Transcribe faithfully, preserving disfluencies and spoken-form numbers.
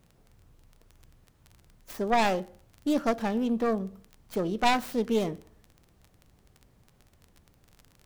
此外，义和团运动、九一八事变、